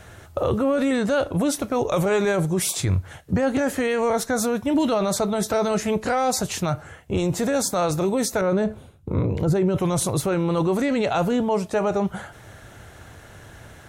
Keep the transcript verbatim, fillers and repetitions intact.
Говорили, да, выступил Аврелий Августин. Биографию я его рассказывать не буду, она, с одной стороны, очень красочна и интересна, а с другой стороны, займет у нас с вами много времени, а вы можете об этом